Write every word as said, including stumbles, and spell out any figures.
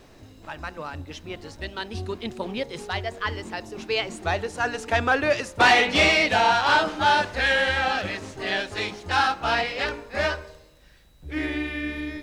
Weil man nur ein geschmiertes, wenn man nicht gut informiert ist, weil das alles halb so schwer ist, weil das alles kein Malheur ist, weil jeder Amateur ist, der sich dabei empört.